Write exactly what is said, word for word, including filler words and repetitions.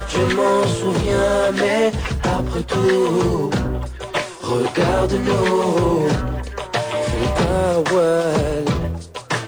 Je m'en souviens, mais après tout, regarde-nous, c'est pas ouais.